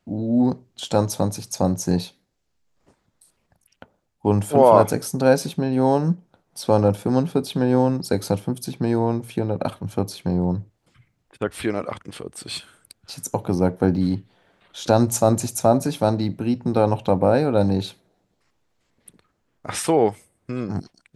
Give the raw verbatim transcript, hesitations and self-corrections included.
U Stand zwanzig zwanzig. Rund Boah, fünfhundertsechsunddreißig Millionen, zweihundertfünfundvierzig Millionen, sechshundertfünfzig Millionen, vierhundertachtundvierzig Millionen. ich sag vierhundertachtundvierzig. Ich hätte es auch gesagt, weil die Stand zwanzig zwanzig, waren die Briten da noch dabei oder nicht? Ach so. Hm. Hm.